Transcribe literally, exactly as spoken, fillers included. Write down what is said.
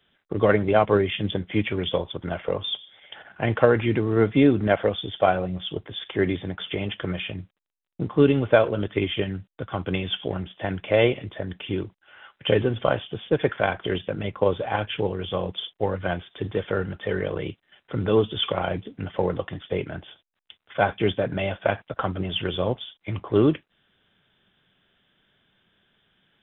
regarding the operations and future results of Nephros. I encourage you to review Nephros's filings with the Securities and Exchange Commission, including without limitation the company's Forms ten K and ten Q, which identify specific factors that may cause actual results or events to differ materially from those described in the forward-looking statements. Factors that may affect the company's results include